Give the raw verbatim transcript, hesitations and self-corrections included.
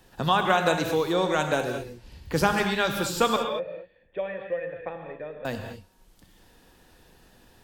And my granddaddy fought your granddaddy. Because how many of you know for some of us, giants run in the family, don't they?